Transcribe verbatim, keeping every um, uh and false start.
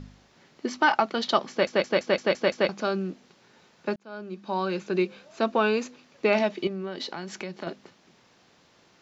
Despite aftershocks that threatened Nepal yesterday, Singaporeans there have emerged unscathed.